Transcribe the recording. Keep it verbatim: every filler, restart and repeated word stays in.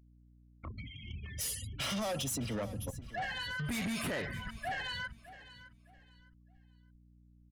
Oh, just interrupted. B B K.